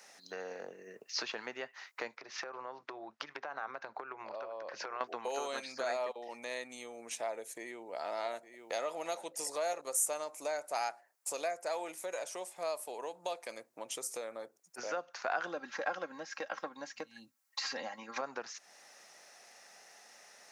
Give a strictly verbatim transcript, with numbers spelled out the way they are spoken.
السوشيال ميديا كان كريستيانو رونالدو، والجيل بتاعنا عامه كله مرتبط بكريستيانو رونالدو ومرتبط بقى وناني ومش عارف ايه وأنا يعني رغم ان انا كنت صغير بس انا طلعت ع... طلعت اول فرقه اشوفها في اوروبا كانت مانشستر يونايتد بالظبط. فاغلب الف... اغلب الناس كده اغلب الناس كده يعني فاندرس